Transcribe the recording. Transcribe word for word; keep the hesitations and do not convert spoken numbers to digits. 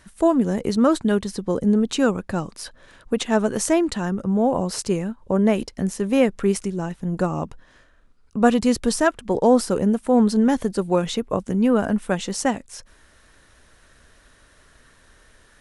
formula is most noticeable in the maturer cults, which have at the same time a more austere, ornate, and severe priestly life and garb. But it is perceptible also in the forms and methods of worship of the newer and fresher sects.